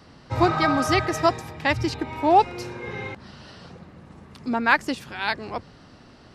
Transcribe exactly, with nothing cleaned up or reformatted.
Aufgrund der Musik, es wird kräftig geprobt. Man mag sich fragen, ob